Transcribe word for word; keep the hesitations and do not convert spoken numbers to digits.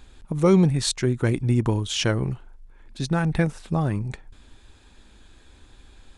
Of Roman history great Nebor's shown, 'tis nine-tenths lying.